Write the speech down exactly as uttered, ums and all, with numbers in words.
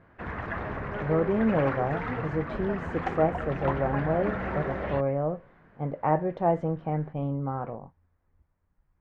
Vodinova has achieved success as a runway, editorial, and advertising campaign model.